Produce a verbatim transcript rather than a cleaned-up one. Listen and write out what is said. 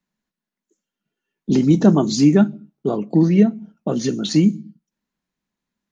Limita amb Alzira, l'Alcúdia, Algemesí.